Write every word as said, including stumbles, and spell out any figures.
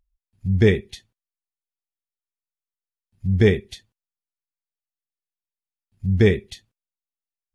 bit, bit, bit.